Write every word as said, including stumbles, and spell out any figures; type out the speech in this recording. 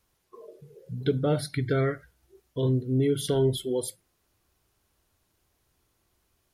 The bass guitar on the new songs was